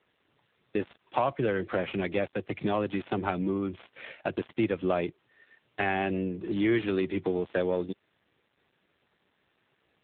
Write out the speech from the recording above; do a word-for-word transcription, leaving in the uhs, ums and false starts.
this popular impression, I guess, that technology somehow moves at the speed of light. And usually people will say, well,